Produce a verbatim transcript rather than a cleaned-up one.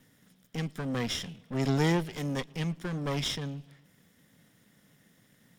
information. We live in the information